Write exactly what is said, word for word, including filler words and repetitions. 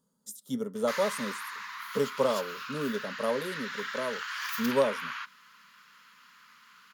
кибербезопасность, предправу, ну или там правление, предправу, неважно.